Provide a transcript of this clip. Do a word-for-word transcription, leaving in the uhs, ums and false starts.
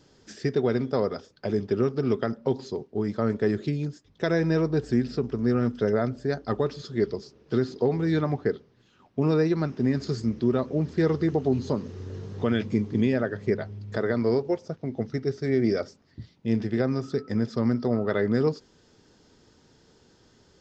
siete cuarenta horas, al interior del local Oxxo, ubicado en calle O'Higgins, carabineros del civil sorprendieron en flagrancia a cuatro sujetos, tres hombres y una mujer. Uno de ellos mantenía en su cintura un fierro tipo punzón, con el que intimida a la cajera, cargando dos bolsas con confites y bebidas, identificándose en ese momento como carabineros